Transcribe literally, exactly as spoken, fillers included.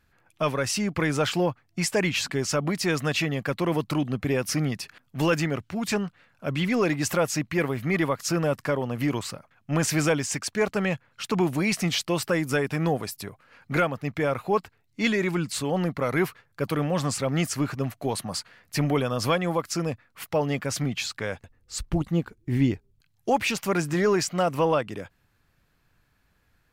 А в России произошло историческое событие, значение которого трудно переоценить. Владимир Путин объявил о регистрации первой в мире вакцины от коронавируса. Мы связались с экспертами, чтобы выяснить, что стоит за этой новостью. Грамотный пиар-ход или революционный прорыв, который можно сравнить с выходом в космос. Тем более название у вакцины вполне космическое – «Спутник Ви». Общество разделилось на два лагеря.